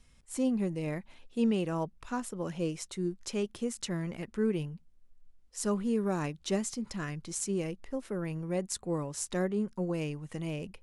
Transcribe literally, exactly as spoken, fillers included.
Seeing her there, he made all possible haste to take his turn at brooding. So he arrived just in time to see a pilfering red squirrel starting away with an egg.